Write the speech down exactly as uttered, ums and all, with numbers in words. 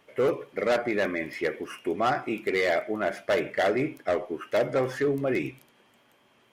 tot ràpidament s'hi acostumà i creà un espai càlid al costat del seu marit.